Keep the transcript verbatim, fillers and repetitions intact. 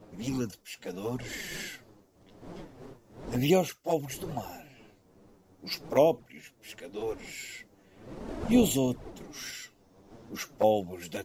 Vila de pescadores, havia os povos do mar, os próprios pescadores, e os outros, os povos da